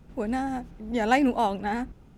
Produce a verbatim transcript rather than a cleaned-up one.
หัวหน้าอย่าไล่หนูออกนะ